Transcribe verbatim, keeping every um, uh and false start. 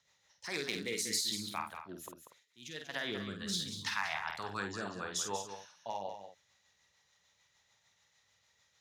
它有点类似心法的部分。的确，大家原本的心态啊，都会认为说，哦，